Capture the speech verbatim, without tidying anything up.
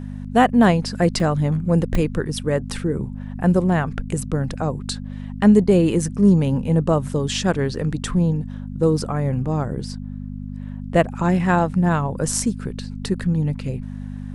That night, I tell him, when the paper is read through, and the lamp is burnt out, and the day is gleaming in above those shutters and between those iron bars, that I have now a secret to communicate.